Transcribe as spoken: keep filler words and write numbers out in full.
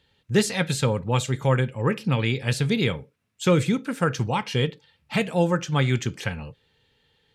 This episode was recorded originally as a video, so if you'd prefer to watch it, head over to my YouTube channel.